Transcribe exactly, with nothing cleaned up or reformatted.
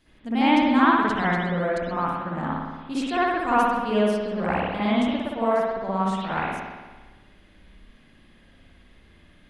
The man did not return to the road to Montfermeil. He struck across the fields to the right and entered the forest with long strides.